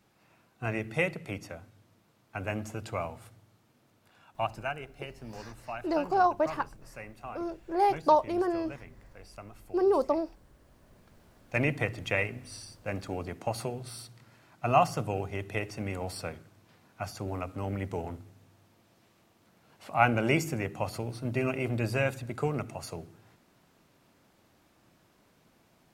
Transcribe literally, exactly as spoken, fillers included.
And he appeared to Peter and then to the twelve. After that, he appeared to more than five hundred of the brothers at the same time. Most of whom still living, though some are fallen. Then he appeared to James, then to all the apostles, and last of all, he appeared to me also, as to one abnormally born. For I am the least of the apostles, and do not even deserve to be called an apostle,